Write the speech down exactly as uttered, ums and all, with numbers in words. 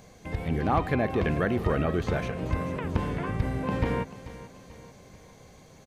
And you're now connected and ready for another session.